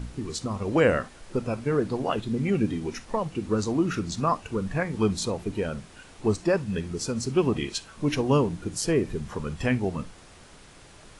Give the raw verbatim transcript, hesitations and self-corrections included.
He was not aware that that very delight in immunity which prompted resolutions not to entangle himself again was deadening the sensibilities which alone could save him from entanglement.